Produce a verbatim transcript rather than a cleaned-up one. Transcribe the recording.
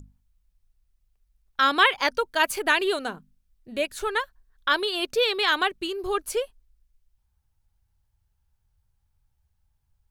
আমার এত কাছে দাঁড়িয়ো না! দেখছো না আমি এটিএমে আমার পিন ভরছি?